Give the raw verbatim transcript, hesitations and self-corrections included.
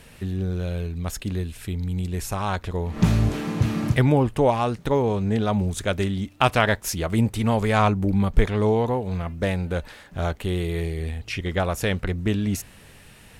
il, il maschile e il femminile sacro e molto altro nella musica degli Ataraxia. ventinove album per loro, una band uh, che ci regala sempre bellissimi